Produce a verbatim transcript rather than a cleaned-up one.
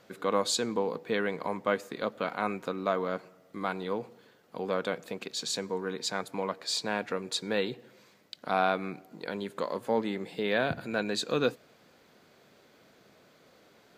We've got our symbol appearing on both the upper and the lower manual, although I don't think it's a cymbal really, it sounds more like a snare drum to me. Um, and you've got a volume here, and then there's other